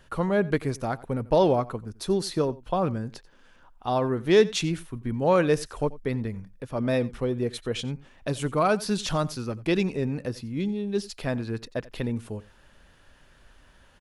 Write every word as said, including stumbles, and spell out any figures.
Comrade Bickersdyke when a bulwark of the Tulse Hill Parliament, our revered chief would be more or less caught bending, if I may employ the expression, as regards his chances of getting in as a unionist candidate at Kenningford.